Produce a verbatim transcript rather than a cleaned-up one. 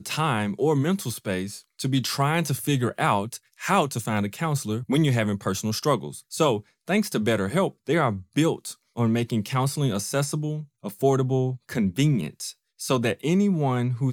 time or mental space to be trying to figure out how to find a counselor when you're having personal struggles. So thanks to BetterHelp, they are built on making counseling accessible, affordable, convenient, so that anyone who